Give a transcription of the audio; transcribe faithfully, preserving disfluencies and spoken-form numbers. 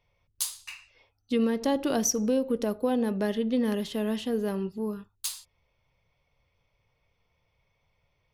Jumatatu asubuhi kutakuwa na baridi na rasharasha za mvua.